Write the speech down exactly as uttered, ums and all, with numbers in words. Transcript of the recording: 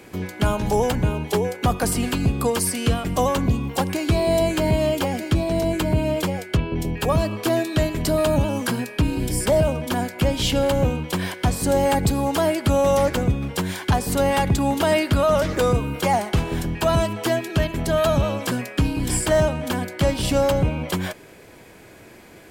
Nambo nambo makasiliko siyaoni kwake yeye yeye kwake mento kabisa leo na kesho. I swear to my God, I swear to my God, yeah. Kwake mento kabisa leo na kesho.